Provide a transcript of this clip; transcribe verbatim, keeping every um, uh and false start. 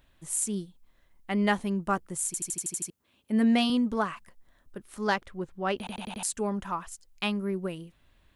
The sea, and nothing but the sea. In the main black, but flecked with white storm-tossed, angry wave.